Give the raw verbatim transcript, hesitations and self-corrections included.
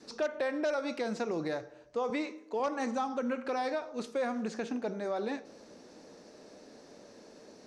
उसका टेंडर अभी कैंसिल हो गया है, तो अभी कौन एग्जाम कंडक्ट कराएगा उस पर हम डिस्कशन करने वाले हैं।